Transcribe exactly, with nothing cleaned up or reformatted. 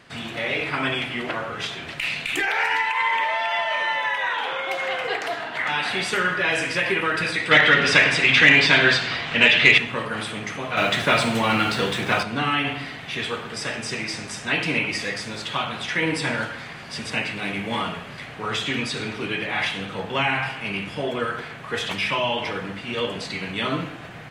B A, how many of you are her students? Yeah! Uh, she served as Executive Artistic Director of the Second City Training Centers and Education Programs from uh, two thousand one until two thousand nine. She has worked with the Second City since nineteen eighty-six and has taught in its training center since nineteen ninety-one, where her students have included Ashley Nicole Black, Amy Poehler, Kristen Shaw, Jordan Peele, and Stephen Young.